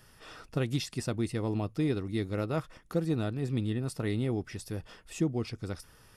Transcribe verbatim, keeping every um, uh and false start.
Трагические события в Алматы и других городах кардинально изменили настроение в обществе. Все больше казахстанцев